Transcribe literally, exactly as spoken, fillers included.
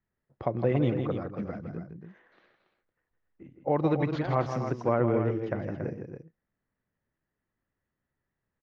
Panda'ya niye bu kadar güvendin? Orada da bir tutarsızlık var böyle hikayede.